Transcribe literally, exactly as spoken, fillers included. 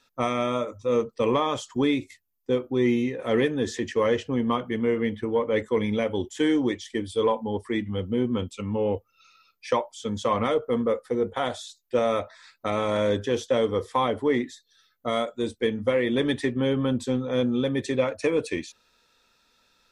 uh, the, the last week that we are in this situation, we might be moving to what they're calling level two, which gives a lot more freedom of movement and more shops and so on open. But for the past uh, uh, just over five weeks, uh, there's been very limited movement and, and limited activities.